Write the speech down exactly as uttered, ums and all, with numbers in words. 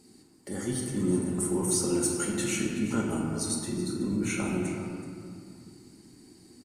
Der Richtlinienentwurf soll das britische Übernahmesystem so unbeschadet.